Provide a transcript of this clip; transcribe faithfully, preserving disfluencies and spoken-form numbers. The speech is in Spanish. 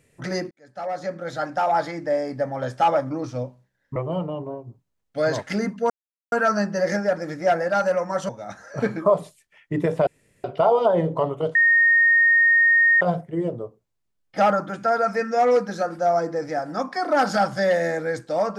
Clip, que estaba siempre saltaba así y te, y te molestaba incluso. No, no, no, no. Pues no. Clip era una inteligencia artificial, era de lo más oca. Y te saltaba cuando tú estabas escribiendo. Claro, tú estabas haciendo algo y te saltaba y te decía, ¿no querrás hacer esto?